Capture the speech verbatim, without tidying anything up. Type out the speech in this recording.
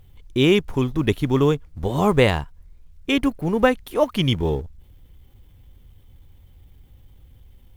এই ফুলটো দেখিবলৈ বৰ বেয়া। এইটো কোনোবাই কিয় কিনিব?